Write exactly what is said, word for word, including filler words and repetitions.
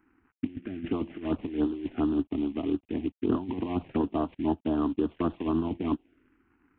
miten George Russell ja Lewis Hamiltonin välit kehittyy. Onko Russell taas nopeampi? Jos Russell on nopeampi,